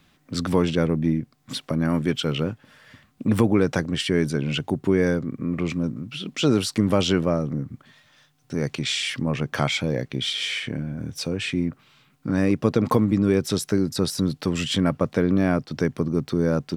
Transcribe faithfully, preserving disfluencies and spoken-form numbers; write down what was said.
z gwoździa robi wspaniałą wieczerzę. I w ogóle tak myśli o jedzeniu, że kupuje różne, przede wszystkim warzywa, to jakieś może kasze, jakieś coś i, i potem kombinuje, co z, te, co z tym to wrzuci na patelnię, a tutaj podgotuje, a tu